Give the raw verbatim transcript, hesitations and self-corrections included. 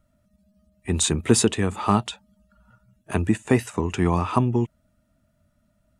in simplicity of heart, and be faithful to your humble